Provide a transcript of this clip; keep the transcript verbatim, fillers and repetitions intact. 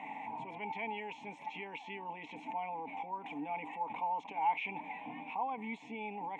So it's been ten years since the G R C released its final report of ninety-four calls to action. How have you seen